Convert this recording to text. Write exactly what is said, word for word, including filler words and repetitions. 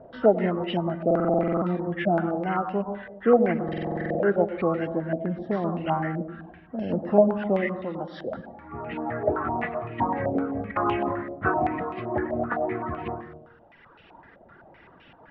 Abbiamo chiamato Luciano Lago, giovane redattore dell'agenzia online eh, Conso Informazione.